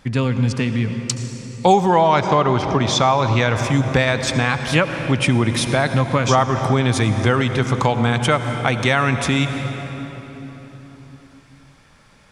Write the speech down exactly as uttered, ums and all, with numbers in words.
for Dillard in his debut? Overall, I thought it was pretty solid. He had a few bad snaps, yep. which you would expect. No question. Robert Quinn is a very difficult matchup. I guarantee